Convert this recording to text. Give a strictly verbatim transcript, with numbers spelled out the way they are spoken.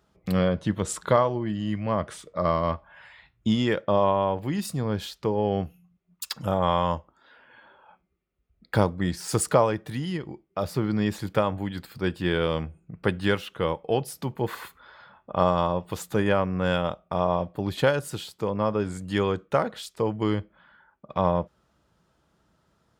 э, типа Скалу и Макс. А, и а, выяснилось, что а, как бы со Скалой три, особенно если там будет вот эти э, поддержка отступов а, постоянная, а, получается, что надо сделать так, чтобы а,